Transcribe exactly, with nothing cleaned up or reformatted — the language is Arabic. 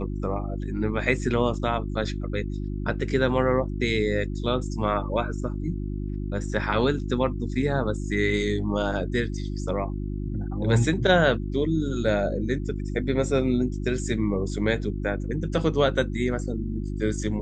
بصراحة، لأن بحس إن هو صعب فشخ حرفيا. حتى كده مرة رحت كلاس مع واحد صاحبي، بس حاولت برضه فيها بس ما قدرتش بصراحة. هو بس انت بتقول اللي انت بتحب مثلا ان انت ترسم رسومات وبتاع، طب انت بتاخد وقت قد ايه مثلا ان انت ترسم